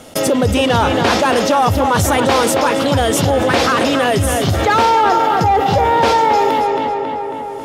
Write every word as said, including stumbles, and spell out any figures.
To Medina, I got a jar for my Saigon spot cleaners, smooth like hyenas.